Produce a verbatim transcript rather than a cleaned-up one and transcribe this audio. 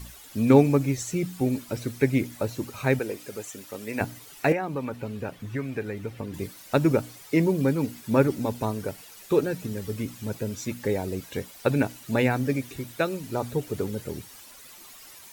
ꯅꯣꯡꯃꯒꯤ ꯁꯤ ꯄꯨꯡ ꯑꯁꯨꯛꯇꯒꯤ ꯑꯁꯨꯛ ꯍꯥꯏꯕ ꯂꯩꯇꯕ ꯁꯤꯟꯐꯝꯅꯤꯅ ꯑꯌꯥꯝꯕ ꯃꯇꯝꯗ ꯌꯨꯝꯗ ꯂꯩꯕ ꯐꯪꯗꯦ ꯑꯗꯨꯒ ꯏꯃꯨꯡ ꯃꯅꯨꯡ ꯃꯔꯨꯞ ꯃꯄꯥꯡꯒ ꯇꯣꯠꯅ ꯇꯤꯟꯅꯕꯒꯤ ꯃꯇꯝꯁꯤ ꯀꯌꯥ ꯂꯩꯇ꯭ꯔꯦ ꯑꯗꯨꯅ ꯃꯌꯥꯝꯗꯒꯤ ꯈꯤꯇꯪ ꯂꯥꯞꯊꯣꯛꯄꯗꯧꯅ ꯇꯧꯏ꯫